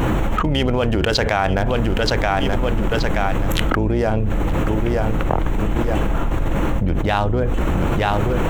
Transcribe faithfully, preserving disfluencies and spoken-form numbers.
พรุ่งนี้มันวันหยุดราชการนะวันหยุดราชการนะวันหยุดราชการนะรู้หรือยังรู้หรือยังรู้หรือยังหยุดยาวด้วยหยุดยาวด้วย